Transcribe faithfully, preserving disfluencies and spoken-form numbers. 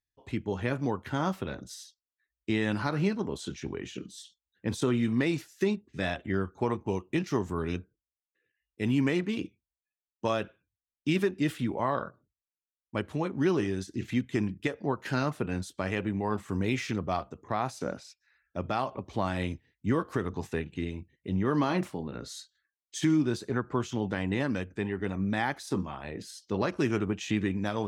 people have more confidence in how to handle those situations. And so you may think that you're quote unquote introverted, and you may be, but even if you are, my point really is if you can get more confidence by having more information about the process, about applying your critical thinking and your mindfulness to this interpersonal dynamic, then you're going to maximize the likelihood of achieving not only